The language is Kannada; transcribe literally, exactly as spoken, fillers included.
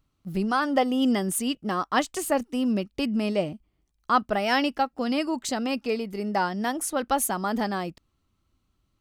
ವಿಮಾನ್ದಲ್ಲಿ ನನ್ ಸೀಟ್‌ನ ಅಷ್ಟ್ ಸರ್ತಿ ಮೆಟ್ಟಿದ್ಮೇಲೆ ಆ ಪ್ರಯಾಣಿಕ ಕೊನೆಗೂ ಕ್ಷಮೆ ಕೇಳಿದ್ರಿಂದ ನಂಗ್ ಸ್ವಲ್ಪ ಸಮಾಧಾನ ಆಯ್ತು.